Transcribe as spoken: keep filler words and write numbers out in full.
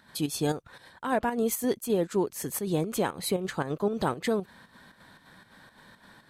举行。阿尔巴尼斯借助此次演讲宣传工党政